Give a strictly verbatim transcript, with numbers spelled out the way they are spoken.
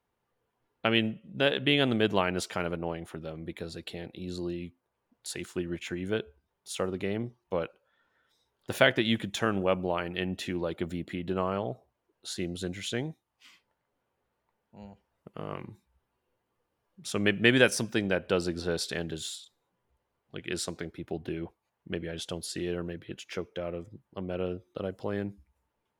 I mean, that being on the midline is kind of annoying for them because they can't easily safely retrieve it at the start of the game. But the fact that you could turn Webline into like a V P denial seems interesting. Mm. Um, so maybe, maybe that's something that does exist and is like is something people do. Maybe I just don't see it, or maybe it's choked out of a meta that I play in.